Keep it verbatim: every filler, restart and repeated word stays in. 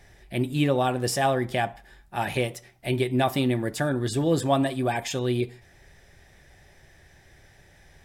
and eat a lot of the salary cap uh, hit and get nothing in return. Rasul is one that you actually